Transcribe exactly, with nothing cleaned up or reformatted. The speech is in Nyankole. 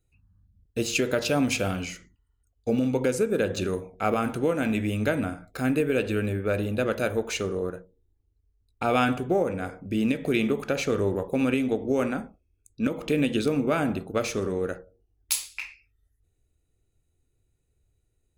Ekicweka kya mushanju. Omu mbuga z'ebiragiro abantu boona nibingana kandi ebiragiro nibibarinda batariho kushorora. Abantu boona baine kurinda okutashororwa kw'omuringo gwona n'okutenegyeza omu bandi kubashorora.